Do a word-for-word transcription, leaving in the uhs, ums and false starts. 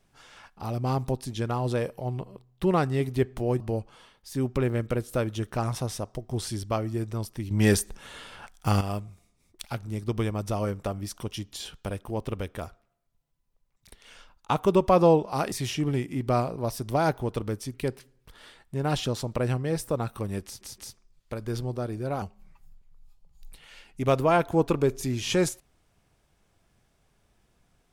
Ale mám pocit, že naozaj on tu na niekde pôjde, bo si úplne viem predstaviť, že Kansas sa pokusí zbaviť jedno z tých miest a ak niekto bude mať záujem tam vyskočiť pre quarterbacka. Ako dopadol, a si všimli iba vlastne dvaja quarterbacki, keď nenašiel som pre ňo miesto nakoniec pre Desmonda Riddera. Iba dvaja quarterbacki, šesť